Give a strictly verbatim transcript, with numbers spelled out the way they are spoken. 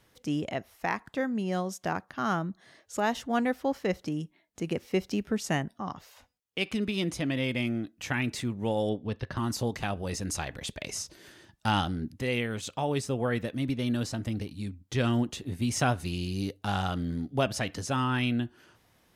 at factormeals.com slash wonderful50 to get fifty percent off. It can be intimidating trying to roll with the console cowboys in cyberspace. Um, there's always the worry that maybe they know something that you don't vis-a-vis um, website design